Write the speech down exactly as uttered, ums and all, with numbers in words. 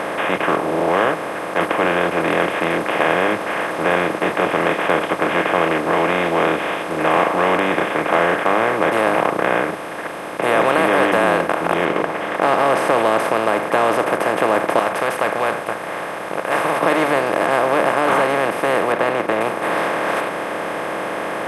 secret war and put it into the M C U canon, then it doesn't make sense, because you're telling me Rhodey was not Rhodey this entire time? Like, yeah. Come on, man. Yeah, when I heard that, uh, I was so lost when, like, that was a potential, like, plot twist. Like, what, what even, uh, what, how does that even fit with anything?